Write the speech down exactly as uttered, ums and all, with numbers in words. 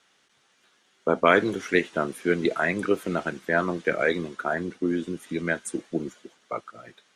Bei beiden Geschlechtern führen die Eingriffe nach Entfernung der eigenen Keimdrüsen vielmehr zur Unfruchtbarkeit.